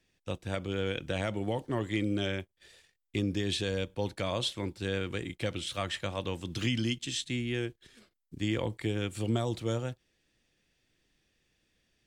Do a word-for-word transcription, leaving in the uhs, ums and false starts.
Dat hebben, daar hebben we ook nog in, uh, in deze podcast. Want uh, ik heb het straks gehad over drie liedjes die, uh, die ook uh, vermeld werden.